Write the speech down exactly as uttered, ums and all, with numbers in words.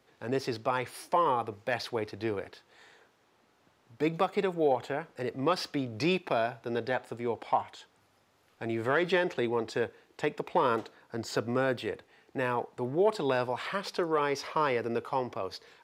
And this is by far the best way to do it. Big bucket of water, and it must be deeper than the depth of your pot. And you very gently want to take the plant and submerge it. Now, the water level has to rise higher than the compost,